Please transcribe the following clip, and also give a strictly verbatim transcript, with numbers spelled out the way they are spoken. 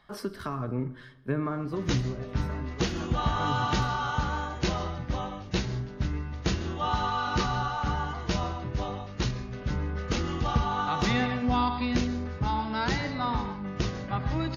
zu tragen, wenn man sowieso etwas anderes I've been walking all night long. My foot's